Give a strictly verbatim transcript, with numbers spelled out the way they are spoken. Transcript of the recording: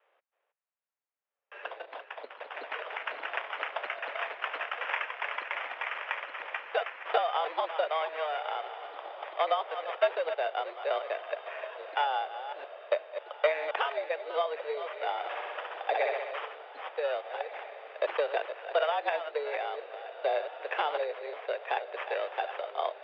So, um, also on your, um, on the office, especially with that, um, uh, in common, there's obviously, uh, I guess, still, it still has, but a lot of times the, um, the, the comedy is used to attack the stereotypes of all.